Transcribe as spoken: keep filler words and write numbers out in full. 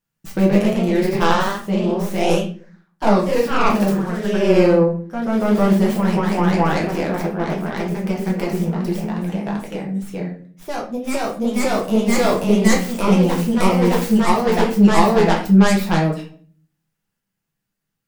Rebecca can hear the top, they will say, oh, this top doesn't work for you. Go, go, go, go to this one, one, one, one, okay, right, right, right. I'm guessing, I'm guessing not doing that, get that again this year. So, the next, so, the so, and so, and that's all the way back to me, all the way back to me, all the way back to my child.